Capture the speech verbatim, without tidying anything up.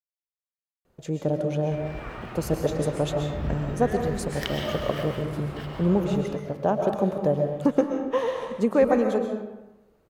w literaturze, to serdecznie zapraszam za tydzień w sobotę przed odbiorniki. Nie mówi się już tak, prawda? Przed komputerem. Dziękuję Pani Grzegorz.